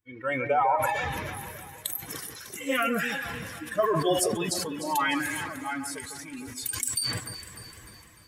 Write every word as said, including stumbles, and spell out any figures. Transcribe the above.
You can drain it out. And cover bolts at least from line nine sixteenths.